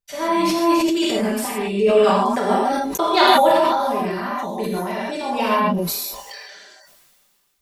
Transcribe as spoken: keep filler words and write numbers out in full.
ใช่ใช่ที่มีแต่น้ำใสอย่างเดียวเนาะแต่ว่าต้มยำเขาก็ทำอร่อยนะของตีน้อยอะพี่ลองยำ